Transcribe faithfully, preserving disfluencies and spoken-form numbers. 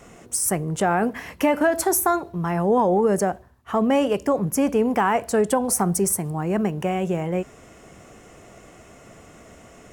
成長。其實佢嘅出生唔係好好嘅啫，後尾亦都唔知點解，最終甚至成為一名嘅耶利。